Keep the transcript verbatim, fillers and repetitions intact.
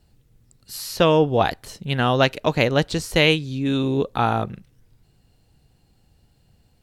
so what? You know, like, okay, let's just say you, um,